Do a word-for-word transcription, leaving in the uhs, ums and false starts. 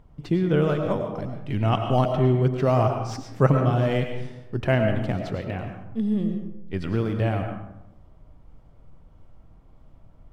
Two, they're like, oh, I do not want to withdraw from my retirement accounts right now. Mm-hmm. It's really down.